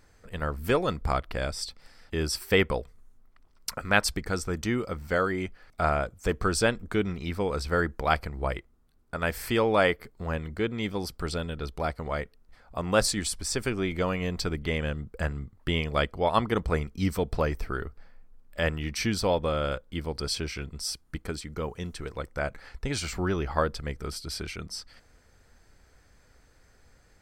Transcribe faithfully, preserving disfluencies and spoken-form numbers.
in our villain podcast is Fable. And that's because they do a very, uh, they present good and evil as very black and white. And I feel like when good and evil is presented as black and white, unless you're specifically going into the game and, and being like, well, I'm going to play an evil playthrough, and you choose all the evil decisions because you go into it like that, I think it's just really hard to make those decisions.